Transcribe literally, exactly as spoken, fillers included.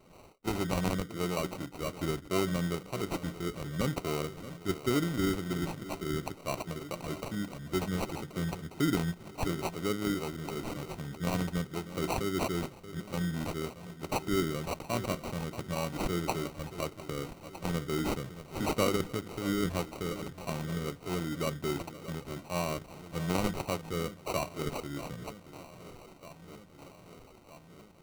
This is an unexpected accident and the parachute and mentor. The thirty years of the history of the staffing of the I T and business disciplines, including the delivery organization, management of services and end-user experience, contact center technology services, and healthcare innovation. She started her career in healthcare as a pioneer of early lab-based H R and managed healthcare software solutions.